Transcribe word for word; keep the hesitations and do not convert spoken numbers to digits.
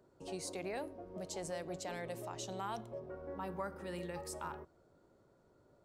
Q Studio, which is a regenerative fashion lab. My work really looks at